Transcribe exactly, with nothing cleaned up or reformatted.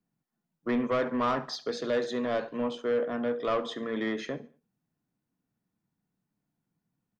Windward Marks specialized in atmosphere and cloud simulation.